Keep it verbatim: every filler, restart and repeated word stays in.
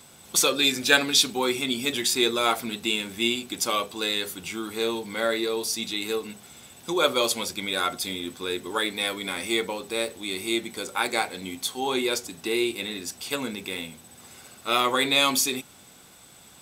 What's up, ladies and gentlemen? It's your boy Henny Hendrix here, live from the D M V, guitar player for Drew Hill, Mario, C J Hilton, whoever else wants to give me the opportunity to play. But right now, we're not here about that. We are here because I got a new toy yesterday, and it is killing the game. Uh, right now, I'm sitting